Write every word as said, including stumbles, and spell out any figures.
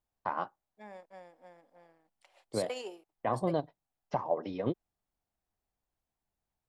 茶。嗯嗯嗯嗯，所对，以所以然后呢，枣苓